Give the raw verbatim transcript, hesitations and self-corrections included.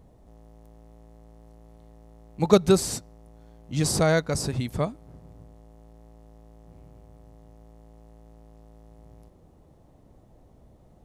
मुक़द्दस यशाया का सहीफ़ा